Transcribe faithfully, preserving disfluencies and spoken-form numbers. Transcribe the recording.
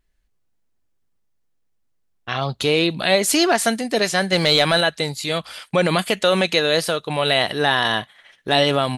Ah, ok. Eh, sí, bastante interesante, me llama la atención. Bueno, más que todo me quedó eso, como la, la, la de bambú.